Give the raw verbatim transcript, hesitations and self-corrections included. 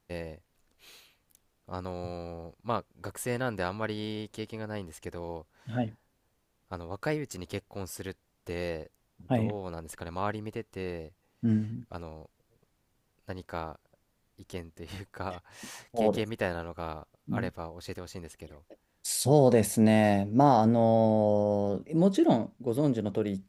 えーあのーまあ学生なんであんまり経験がないんですけど、はい。あの若いうちに結婚するってはい。どうなんですかね。周り見てて、うん。あの何か意見というか経そうです験みたいなのがあれね。ば教えてほしいんですけど。そうですね。まあ、あのもちろんご存知の通り、